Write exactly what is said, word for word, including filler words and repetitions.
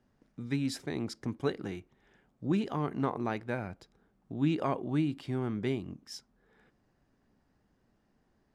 these things completely. We are not like that. We are weak human beings.